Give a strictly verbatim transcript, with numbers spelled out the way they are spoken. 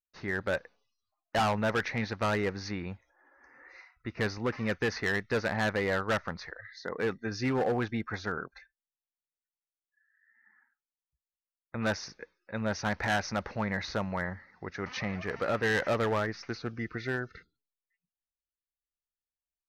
here, but I'll never change the value of z, because looking at this here, it doesn't have a, a reference here. So it, the z will always be preserved. Unless unless I pass in a pointer somewhere, which would change it. But other otherwise, this would be preserved.